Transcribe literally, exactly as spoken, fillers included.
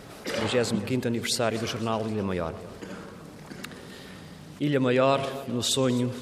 vigésimo quinto aniversário do Jornal Ilha Maior. Ilha Maior, no sonho